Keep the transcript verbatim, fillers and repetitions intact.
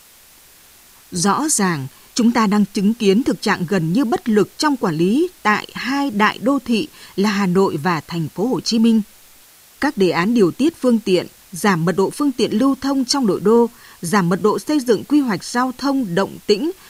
Rõ ràng, chúng ta đang chứng kiến thực trạng gần như bất lực trong quản lý tại hai đại đô thị là Hà Nội và Thành phố Hồ Chí Minh. Các đề án điều tiết phương tiện, giảm mật độ phương tiện lưu thông trong nội đô, giảm mật độ xây dựng quy hoạch giao thông động tĩnh